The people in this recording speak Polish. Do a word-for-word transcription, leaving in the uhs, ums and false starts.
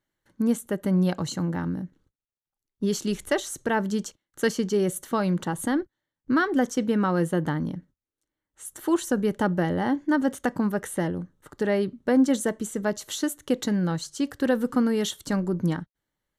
niestety nie osiągamy. Jeśli chcesz sprawdzić, co się dzieje z Twoim czasem, mam dla Ciebie małe zadanie. Stwórz sobie tabelę, nawet taką w Excelu, w której będziesz zapisywać wszystkie czynności, które wykonujesz w ciągu dnia.